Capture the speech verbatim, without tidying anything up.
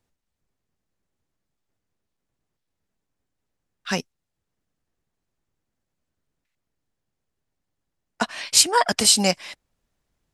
はい。あ、島、私ね、